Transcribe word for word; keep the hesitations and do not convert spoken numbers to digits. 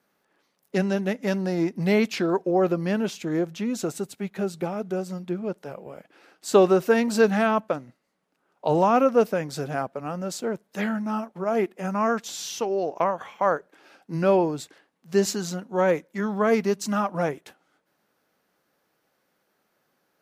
in the, in the nature or the ministry of Jesus. It's because God doesn't do it that way. So the things that happen, a lot of the things that happen on this earth, they're not right. And our soul, our heart knows this isn't right. You're right, it's not right.